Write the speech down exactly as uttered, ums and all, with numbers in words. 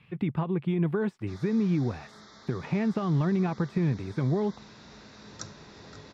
fifty public universities in the U S through hands-on learning opportunities and world